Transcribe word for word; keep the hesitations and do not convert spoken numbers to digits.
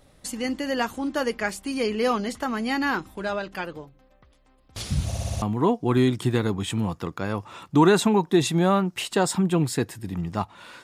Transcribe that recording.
El presidente de la Junta de Castilla y León esta mañana juraba el cargo. 다음으로 월요일 기다려보시면 어떨까요? 노래 선곡되시면 피자 삼 종 세트 드립니다.